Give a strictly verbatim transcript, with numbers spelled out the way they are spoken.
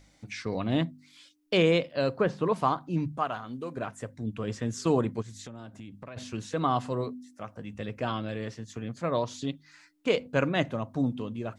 e eh, questo lo fa imparando grazie appunto ai sensori posizionati presso il semaforo. Si tratta di telecamere, sensori infrarossi che permettono appunto di